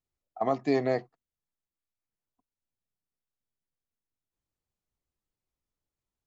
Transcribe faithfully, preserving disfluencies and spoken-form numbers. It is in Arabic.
عملت ايه هناك؟